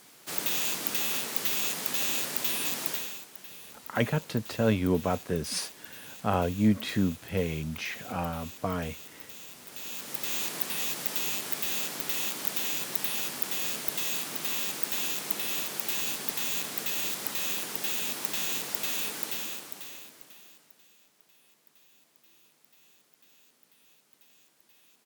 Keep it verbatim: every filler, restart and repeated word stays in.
I got to tell you about this uh, YouTube page uh, by